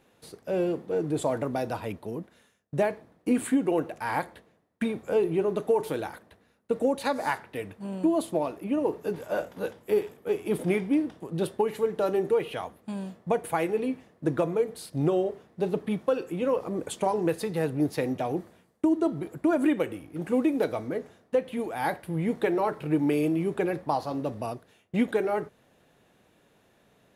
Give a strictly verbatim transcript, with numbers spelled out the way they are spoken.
uh, this order by the High Court that if you don't act, uh, you know, the courts will act. The courts have acted mm. to a small, you know, uh, uh, if need be, this push will turn into a shove. Mm. But finally, the governments know that the people, you know, a strong message has been sent out to the to everybody, including the government, that you act, you cannot remain, you cannot pass on the buck, you cannot